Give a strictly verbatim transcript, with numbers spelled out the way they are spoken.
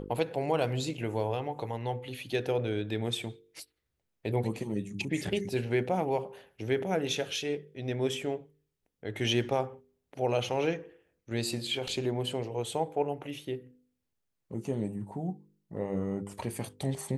En fait, pour moi, la musique, je le vois vraiment comme un amplificateur de d'émotions. Et donc, Ok, mais du coup, je suis tu... triste, je vais pas avoir, je vais pas aller chercher une émotion euh, que j'ai pas pour la changer. Je vais essayer de chercher l'émotion que je ressens pour l'amplifier. Ok, mais du coup, euh, tu préfères ton fond